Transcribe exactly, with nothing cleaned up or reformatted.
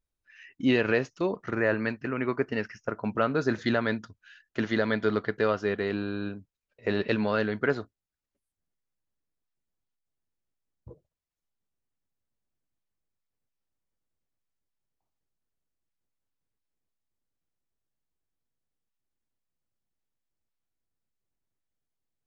Y de resto, realmente lo único que tienes que estar comprando es el filamento, que el filamento es lo que te va a hacer el, el, el modelo impreso.